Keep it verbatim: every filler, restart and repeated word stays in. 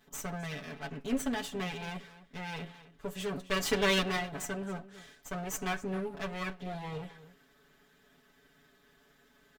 som øh, var den internationale øh, professionsbachelor i ernæring og sundhed, som vist nok nu er ved at blive,